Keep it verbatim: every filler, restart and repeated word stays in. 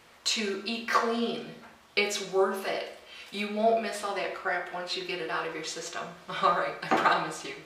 to eat clean. It's worth it. You won't miss all that crap once you get it out of your system. All right, I promise you.